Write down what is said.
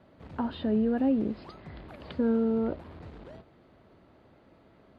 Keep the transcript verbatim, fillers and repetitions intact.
I'll show you what I used. So